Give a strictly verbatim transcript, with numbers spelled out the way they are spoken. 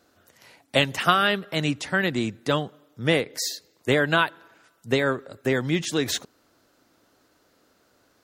And time and eternity don't mix. They are not, they are, they are mutually exclusive.